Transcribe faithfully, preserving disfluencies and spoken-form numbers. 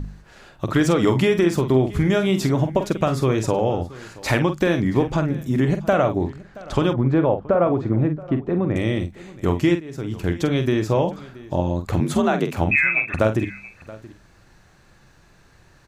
그래서 여기에 대해서도 분명히 지금 헌법재판소에서 잘못된 위법한 일을 했다라고 전혀 문제가 없다라고 지금 했기 때문에 여기에 대해서 이 결정에 대해서 어, 겸손하게 겸손하게 받아들이